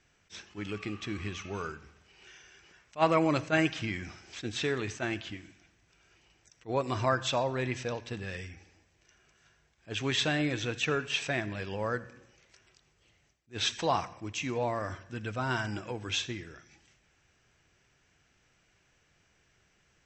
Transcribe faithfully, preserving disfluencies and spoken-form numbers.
we look into his word. Father, I want to thank you, sincerely thank you, for what my heart's already felt today. As we sang as a church family, Lord, this flock which you are the divine overseer.